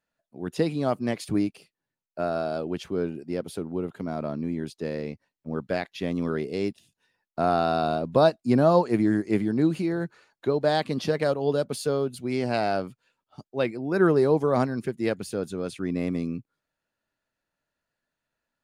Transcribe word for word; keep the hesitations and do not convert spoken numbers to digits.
we're taking off next week, uh, which would the episode would have come out on New Year's Day, and we're back January eighth. Uh, but you know, if you're if you're new here, go back and check out old episodes. We have like literally over one hundred fifty episodes of us renaming